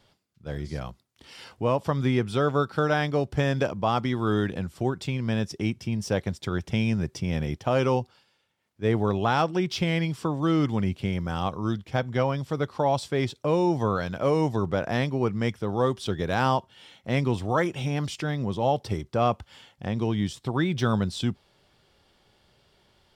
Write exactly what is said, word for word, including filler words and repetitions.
There you go. Well, from the Observer, Kurt Angle pinned Bobby Roode in fourteen minutes, eighteen seconds to retain the T N A title. They were loudly chanting for Roode when he came out. Roode kept going for the crossface over and over, but Angle would make the ropes or get out. Angle's right hamstring was all taped up. Angle used three German super.